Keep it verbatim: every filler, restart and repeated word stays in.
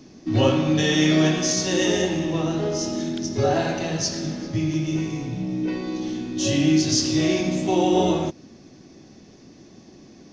One day when the sin was as black as could be, Jesus came forth.